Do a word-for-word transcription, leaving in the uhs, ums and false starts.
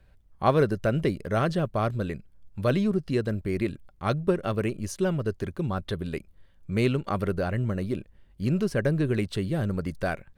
அவரது தந்தை ராஜா பார்மலின் வலியுறுத்தியதன் பேரில் அக்பர் அவரை இஸ்லாம் மதத்திற்கு மாற்றவில்லை, மேலும் அவரது அரண்மனையில் இந்து சடங்குகளைச் செய்ய அனுமதித்தார்.